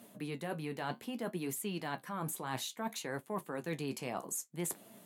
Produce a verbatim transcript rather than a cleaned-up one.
w w w dot p w c dot com slash structure for further details. This